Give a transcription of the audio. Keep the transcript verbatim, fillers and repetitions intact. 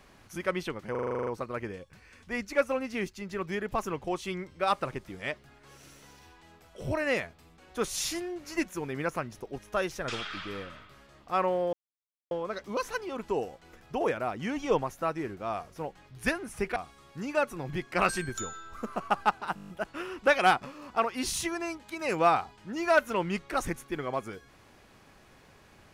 追加ミッションが開放されただけで。で、いちがつのにじゅうしちにちのデュエルパスの更新があっただけっていうね。これね、ちょっと新事実をね、皆さんにちょっとお伝えしたいなと思っていて、あのー、なんか噂によると、どうやら遊戯王マスターデュエルが、その、全世界にがつのみっからしいんですよ。だ, だから、あの、いっしゅうねん記念はにがつのみっか説っていうのがまず、